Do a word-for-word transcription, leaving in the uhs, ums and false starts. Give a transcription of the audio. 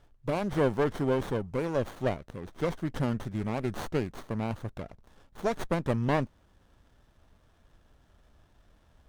Banjo virtuoso Bela Fleck has just returned to the United States from Africa. Fleck spent a month